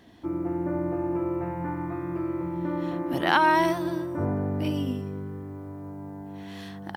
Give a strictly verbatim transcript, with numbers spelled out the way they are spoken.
But I'll be,